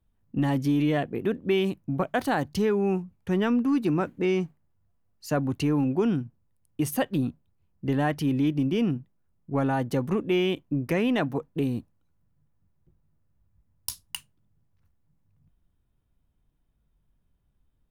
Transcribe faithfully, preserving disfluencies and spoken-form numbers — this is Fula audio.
Najeeriyaɓe ɗuɗɓe mbaɗataa tewu to nyamnduuji maɓɓe sabu tewu ngun e saɗi nde laati leydi ndin walaa jaɓruɗe ngayna boɗɗe.